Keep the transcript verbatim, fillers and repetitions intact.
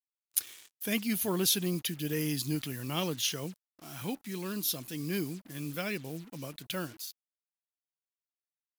Thank you for listening to today's Nuclear Knowledge Show. I hope you learned something new and valuable about deterrence.